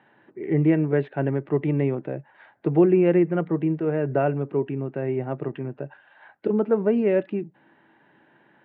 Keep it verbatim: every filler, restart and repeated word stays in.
Indian veg खाने में protein नहीं होता है। तो बोल रही है अरे इतना प्रोटीन तो है, दाल में प्रोटीन होता है, यहाँ प्रोटीन होता है। तो मतलब वही है यार कि